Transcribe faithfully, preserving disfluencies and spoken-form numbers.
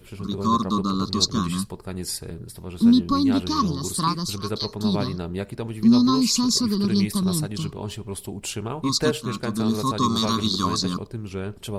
Ricordo dalla Toscana. Mi può indicare la strada sulla Chiatina? Non ho il senso dell'orientamento. Ho scatto le foto meravigliose.